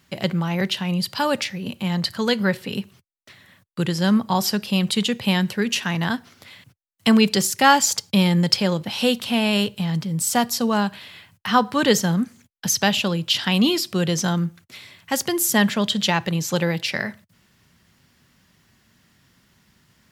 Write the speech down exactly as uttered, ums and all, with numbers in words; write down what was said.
admire Chinese poetry and calligraphy. Buddhism also came to Japan through China, and we've discussed in The Tale of the Heikei and in Setsuwa how Buddhism, especially Chinese Buddhism, has been central to Japanese literature.